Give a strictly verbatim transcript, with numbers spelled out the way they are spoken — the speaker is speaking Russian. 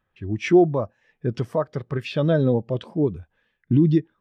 Учеба – это фактор профессионального подхода. Люди